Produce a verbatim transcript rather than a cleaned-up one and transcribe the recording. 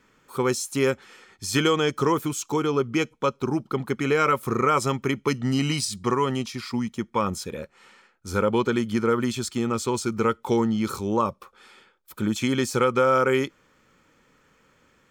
в хвосте. Зеленая кровь ускорила бег по трубкам капилляров, разом приподнялись бронечешуйки панциря. Заработали гидравлические насосы драконьих лап. Включились радары.